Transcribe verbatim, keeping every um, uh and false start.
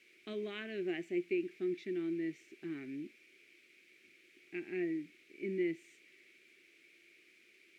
a lot of us, I think, function on this, um, uh, in this